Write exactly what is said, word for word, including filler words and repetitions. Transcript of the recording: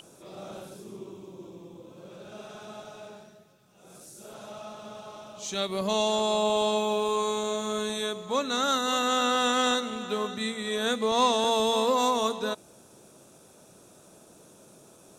شبهای بلند و بی عبادت